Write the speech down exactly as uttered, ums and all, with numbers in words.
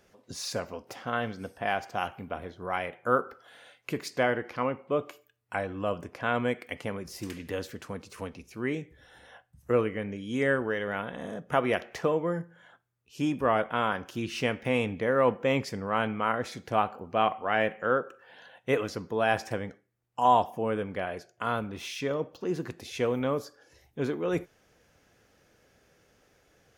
several times in the past talking about his Riot Earp Kickstarter comic book. I love the comic. I can't wait to see what he does for twenty twenty-three. Earlier in the year, right around eh, probably October, he brought on Keith Champagne, Darryl Banks, and Ron Marsh to talk about Riot Earp. It was a blast having all four of them guys on the show. Please look at the show notes. It was a really